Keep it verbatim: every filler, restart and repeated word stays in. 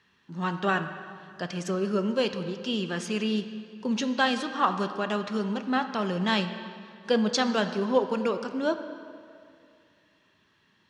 Hoàn toàn. Cả thế giới hướng về Thổ Nhĩ Kỳ và Syria, cùng chung tay giúp họ vượt qua đau thương mất mát to lớn này. Cần một trăm đoàn cứu hộ quân đội các nước.